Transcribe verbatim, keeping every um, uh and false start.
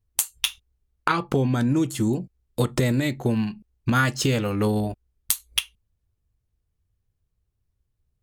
Apple manucu otene i kom ma acelo lu.